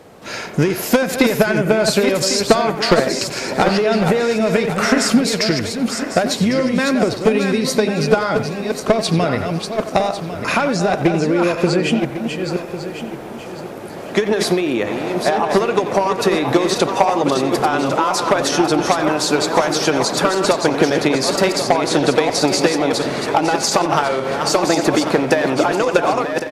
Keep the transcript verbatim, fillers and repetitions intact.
The fiftieth anniversary of Star Trek and the unveiling of a Christmas tree. That's your members putting these things down. It costs money. Uh, how is that being the real opposition? Goodness me, a political party goes to Parliament and asks questions and Prime Minister's questions, turns up in committees, takes part in debates and statements, and that's somehow something to be condemned. I know that other